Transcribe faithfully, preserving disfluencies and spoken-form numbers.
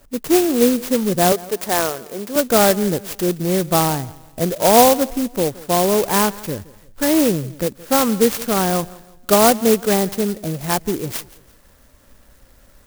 The king leads him without the town into a garden that stood nearby, and all the people follow after, praying that from this trial God may grant him a happy issue.